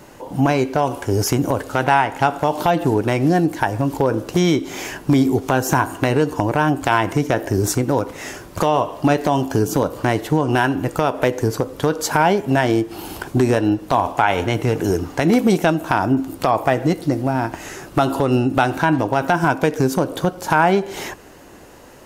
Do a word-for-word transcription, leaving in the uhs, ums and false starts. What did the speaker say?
ไม่ต้องถือศีลอดก็ได้ครับเพราะเขาอยู่ในเงื่อนไขของคนที่มีอุปสรรคในเรื่องของร่างกายที่จะถือศีลอดก็ไม่ต้องถือศีลอดในช่วงนั้นแล้วก็ไปถือศีลอดชดใช้ในเดือนต่อไปในเดือนอื่นแต่นี่มีคำถามต่อไปนิดหนึ่งว่าบางคนบางท่านบอกว่าถ้าหากไปถือศีลอดชดใช้